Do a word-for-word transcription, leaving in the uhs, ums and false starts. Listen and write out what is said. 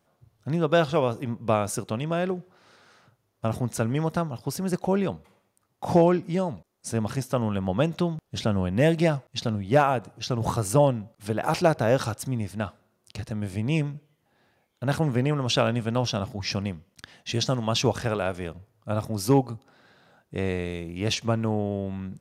אני מדבר עכשיו בסרטונים האלו, אנחנו מצלמים אותם, אנחנו עושים את זה כל יום. כל יום. זה מכניס אותנו למומנטום, יש לנו אנרגיה, יש לנו יעד, יש לנו חזון, ולאט לאט הערך העצמי נבנה. כי אתם מבינים, אנחנו מבינים למשל, אני ונור שאנחנו שונים, שיש לנו משהו אחר להעביר. אנחנו זוג, יש בנו